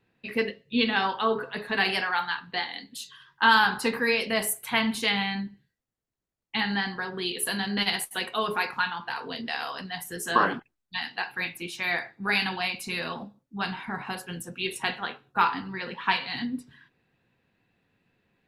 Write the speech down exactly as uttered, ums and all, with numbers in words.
You could, you know, oh, could I get around that bench? Um, to create this tension and then release. And then this, like, oh, if I climb out that window, and this is a right. that Francie share ran away to when her husband's abuse had like gotten really heightened.